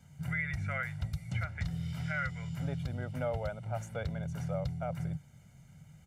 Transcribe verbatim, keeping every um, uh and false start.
Really sorry, traffic terrible. Literally moved nowhere in the past thirty minutes or so, absolutely.